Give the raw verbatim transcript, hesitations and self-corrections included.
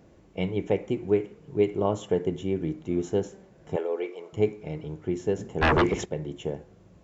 An effective weight weight loss strategy reduces caloric intake and increases calorie expenditure